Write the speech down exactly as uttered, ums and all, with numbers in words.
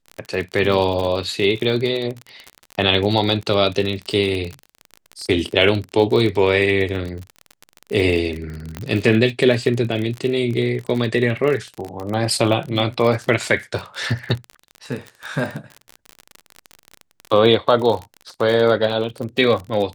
¿cachai? Pero sí, creo que en algún momento va a tener que filtrar un poco y poder eh, entender que la gente también tiene que cometer errores, po, no es sola- no todo es perfecto. Sí. Oye, Joaco, fue bacán hablar contigo, me gustó.